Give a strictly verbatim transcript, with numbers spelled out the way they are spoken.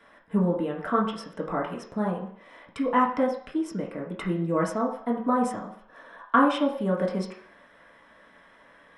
who will be unconscious of the part he is playing, to act as peacemaker between yourself and myself. I shall feel that his